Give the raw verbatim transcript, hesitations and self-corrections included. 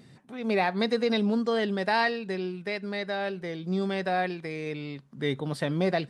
Mira, métete en el mundo del metal, del death metal, del new metal, del de cómo se llama metal,